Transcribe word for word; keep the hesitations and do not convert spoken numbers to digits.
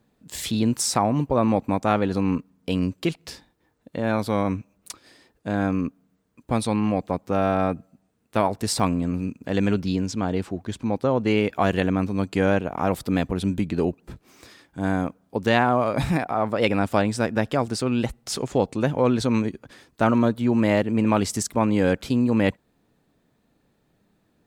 fint sound på den måten at det er veldig sånn enkelt. Eh, altså, um, på en sånn måte at uh, det er alltid sangen, eller melodien som er i fokus på en måte, og de R-elementene dere gjør er ofte med på å liksom bygge det opp. Uh, og det er av egen erfaring, så det er, det er ikke alltid så lett å få til det. Og liksom, det er noe med at jo mer minimalistisk man gjør ting, jo mer